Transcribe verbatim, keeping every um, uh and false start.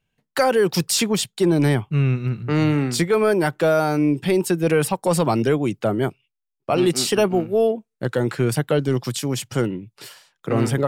색깔을 굳히고 싶기는 해요. 음, 음, 음. 지금은 약간 페인트들을 섞어서 만들고 있다면 빨리 음, 칠해보고 음, 음. 약간 그 색깔들을 굳히고 싶은 그런 음. 생각